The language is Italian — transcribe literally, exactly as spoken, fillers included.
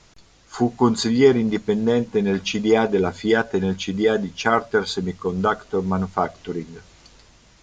Fu consigliere indipendente nel C D A della Fiat e nel C D A di Charter Semiconductor Manufacturing.